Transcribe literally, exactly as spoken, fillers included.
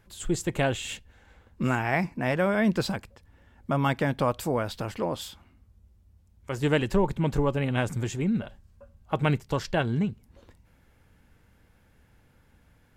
Swiss the Cash? Nej, nej, det har jag inte sagt. Men man kan ju ta två hästar slåss. Fast det är väldigt tråkigt om man tror att den ena hästen försvinner. Att man inte tar ställning.